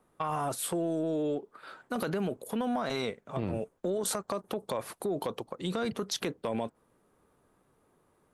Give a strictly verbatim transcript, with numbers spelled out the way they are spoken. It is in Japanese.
ああ、そう。なんかでもこの前、あうん。の、大阪とか福岡とか意外とチケット余っ